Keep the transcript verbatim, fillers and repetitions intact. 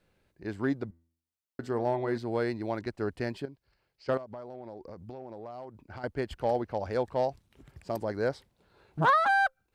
is read the birds are a long ways away and you want to get their attention. Start out by blowing a, uh, blowing a loud, high-pitched call we call a hail call. Sounds like this.